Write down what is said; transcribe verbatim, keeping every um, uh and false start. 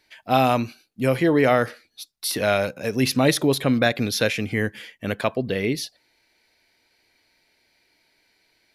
Um, you know, here we are, uh, at least my school is coming back into session here in a couple days.